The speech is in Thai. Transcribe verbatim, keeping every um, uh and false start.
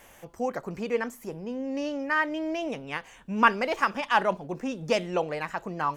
พูดกับคุณพี่ด้วยน้ำเสียงนิ่งๆหน้านิ่งๆอย่างเงี้ยมันไม่ได้ทำให้อารมณ์ของคุณพี่เย็นลงเลยนะคะคุณน้อง